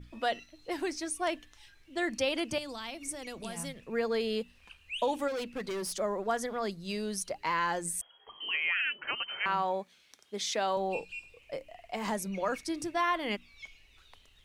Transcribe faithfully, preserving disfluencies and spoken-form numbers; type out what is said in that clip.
but it was just like their day-to-day lives, and it wasn't yeah. really overly produced, or it wasn't really used as how the show has morphed into that, and it